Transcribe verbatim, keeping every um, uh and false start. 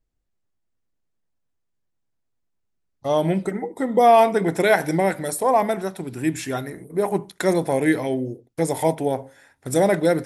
اه ممكن ممكن بقى عندك بتريح دماغك، ما اصل هو العمال بتاعته بتغيبش يعني، بياخد كذا طريقه وكذا خطوه، فزمانك بقى